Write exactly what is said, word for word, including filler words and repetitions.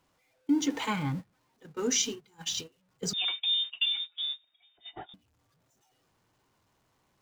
In Japan, eboshi dashi is